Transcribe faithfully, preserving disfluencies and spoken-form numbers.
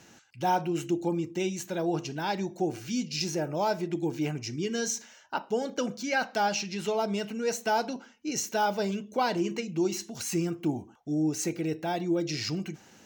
Dados do Comitê Extraordinário covid dezenove do governo de Minas apontam que a taxa de isolamento no estado estava em quarenta e dois por cento. O secretário adjunto